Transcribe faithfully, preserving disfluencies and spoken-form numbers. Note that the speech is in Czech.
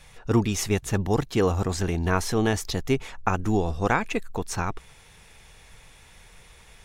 Rudý svět se bortil, hrozily násilné střety a duo Horáček-Kocáb